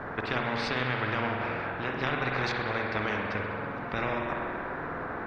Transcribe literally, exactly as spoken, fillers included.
Mettiamo un seme, vogliamo... gli alberi crescono lentamente, però